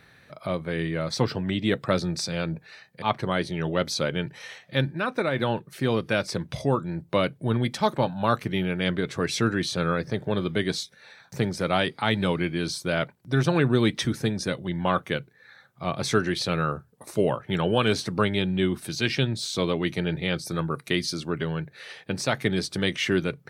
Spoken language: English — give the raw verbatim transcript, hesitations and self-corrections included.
of a uh, social media presence and optimizing your website. And and not that I don't feel that that's important, but when we talk about marketing an ambulatory surgery center, I think one of the biggest things that I, I noted is that there's only really two things that we market uh, a surgery center for. You know, one is to bring in new physicians so that we can enhance the number of cases we're doing. And second is to make sure that